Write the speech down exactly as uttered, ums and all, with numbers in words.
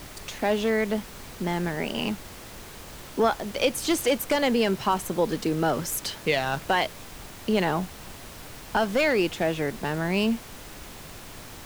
Treasured memory. Well, it's just, it's gonna be impossible to do most. Yeah. But, you know, a very treasured memory.